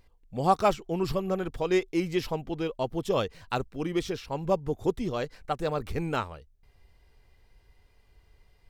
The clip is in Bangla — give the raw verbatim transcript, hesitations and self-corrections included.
মহাকাশ অনুসন্ধানের ফলে এই যে সম্পদের অপচয় আর পরিবেশের সম্ভাব্য ক্ষতি হয়, তাতে আমার ঘেন্না হয়।